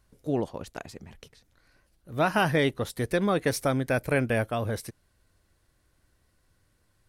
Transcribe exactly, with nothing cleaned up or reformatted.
kulhoista esimerkiksi? Vähän heikosti, et emme oikeastaan mitään trendejä kauheasti